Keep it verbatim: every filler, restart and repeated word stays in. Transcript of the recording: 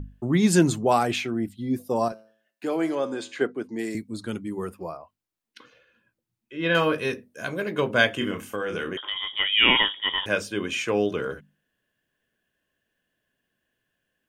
reasons why, Sharif, you thought going on this trip with me was going to be worthwhile. You know, it. I'm going to go back even further because it has to do with shoulder.